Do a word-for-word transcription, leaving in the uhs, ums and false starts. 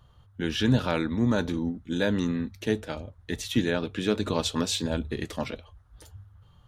Le général Mouhamadou Lamine Keïta est titulaire de plusieurs décorations nationales et étrangères.